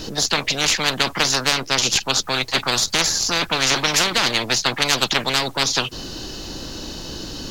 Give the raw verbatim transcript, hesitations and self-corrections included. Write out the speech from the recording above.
wystąpiliśmy do prezydenta Rzeczypospolitej Polskiej z, powiedziałbym, żądaniem wystąpienia do Trybunału Konstytucyjnego